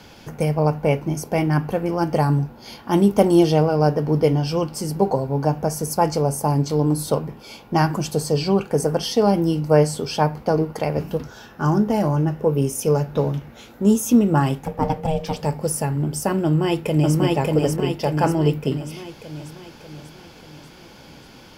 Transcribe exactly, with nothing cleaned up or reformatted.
Zahtevala petnaest pa je napravila dramu. Anita nije želela da bude na žurci zbog ovoga, pa se svađala sa Anđelom u sobi. Nakon što se žurka završila, njih dvoje su šaputali u krevetu, a onda je ona povisila ton. Nisi mi majka, pa da pričaš tako sa mnom. Sa mnom majka ne sme tako da priča, kamoli ti.